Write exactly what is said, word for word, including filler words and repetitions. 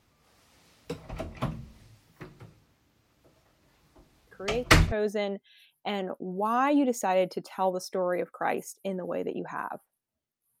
Create the Chosen, and why you decided to tell the story of Christ in the way that you have.